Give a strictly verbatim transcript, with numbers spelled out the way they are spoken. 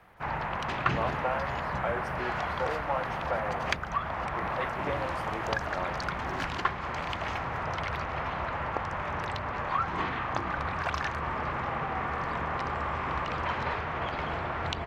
Sometimes I receive so much pain that I cannot sleep at night.